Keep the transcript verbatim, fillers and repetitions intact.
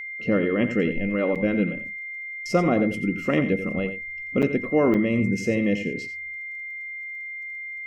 carrier entry, and rail abandonment. Some items would be framed differently, but at the core remains the same issues.